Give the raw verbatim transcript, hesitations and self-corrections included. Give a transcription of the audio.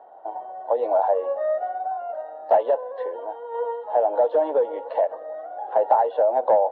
我認為係第一團啦，係能夠將呢個粵劇係帶上一個